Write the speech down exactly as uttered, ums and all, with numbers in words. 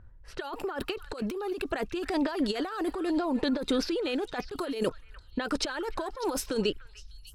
Stock market కొద్ది మందికి ప్రత్యేకంగా ఎలా అనుకూలంగా ఉంటుందో చూసి నేను తట్టుకోలేను. నాకు చాలా కోపం వస్తుంది.